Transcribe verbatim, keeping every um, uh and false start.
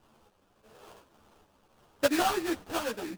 The Moses Television.